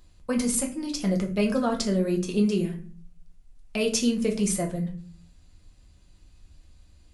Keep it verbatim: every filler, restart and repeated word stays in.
Went as second lieutenant of Bengal Artillery to India. eighteen fifty-seven.